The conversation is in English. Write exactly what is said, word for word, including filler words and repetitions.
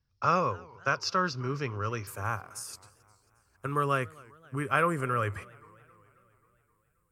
Oh, that star's moving really fast. And we're like, we I don't even really pay